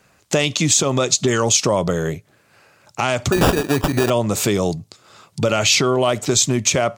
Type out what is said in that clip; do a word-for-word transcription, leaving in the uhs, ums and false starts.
Thank you so much, Darryl Strawberry. I appreciate what you did on the field, but I sure like this new chapter